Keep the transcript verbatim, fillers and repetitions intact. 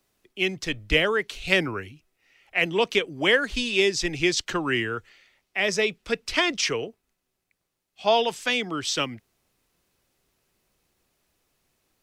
into Derrick Henry and look at where he is in his career as a potential Hall of Famer some